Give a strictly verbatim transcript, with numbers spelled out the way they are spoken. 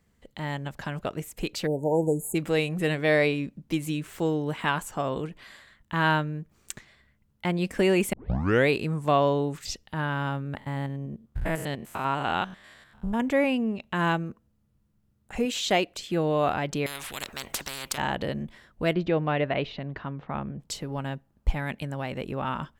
and I've kind of got this picture of all these siblings in a very busy, full household. Um, and you clearly seem very involved um, and present father. I'm wondering um, who shaped your idea of what it meant to be a dad, and where did your motivation come from to want to parent in the way that you are?